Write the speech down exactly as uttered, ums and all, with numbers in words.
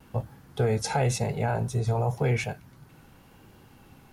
对蔡显一案进行了会审。